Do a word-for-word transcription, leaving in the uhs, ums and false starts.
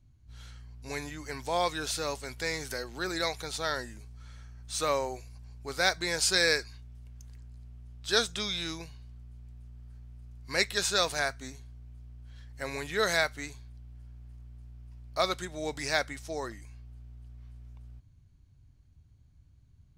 when you involve yourself in things that really don't concern you. So with that being said, just do you, make yourself happy, and when you're happy, other people will be happy for you.